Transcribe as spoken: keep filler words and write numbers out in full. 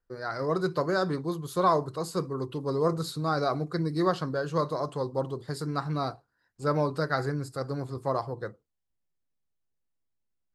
يعني الورد الطبيعي بيبوظ بسرعة وبيتأثر بالرطوبة، الورد الصناعي لا، ممكن نجيبه عشان بيعيش وقت أطول برضه، بحيث إن احنا زي ما قلت لك عايزين نستخدمه في الفرح وكده.